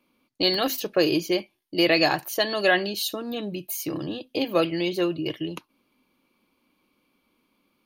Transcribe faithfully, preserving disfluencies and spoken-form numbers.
Nel nostro paese le ragazze hanno grandi sogni e ambizioni e vogliono esaudirli.